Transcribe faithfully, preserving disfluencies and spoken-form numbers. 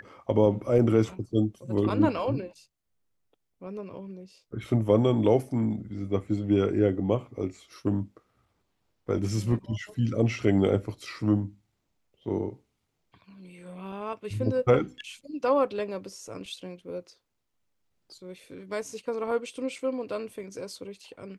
Aber einunddreißig Prozent Und wollen Wandern auch nicht. nicht. Wandern auch nicht. Ich finde Wandern, Laufen, wie gesagt, dafür sind wir ja eher gemacht als Schwimmen. Weil das ist wirklich viel anstrengender, einfach zu schwimmen. So. Ja, aber ich finde, Zeit. Schwimmen dauert länger, bis es anstrengend wird. So, ich weiß nicht, ich kann so eine halbe Stunde schwimmen und dann fängt es erst so richtig an.